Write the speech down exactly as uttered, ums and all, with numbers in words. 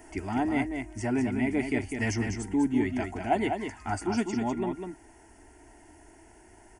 Tilane, zeleni megaherc, dežurni studio i tako dalje, a slušat ćemo odlom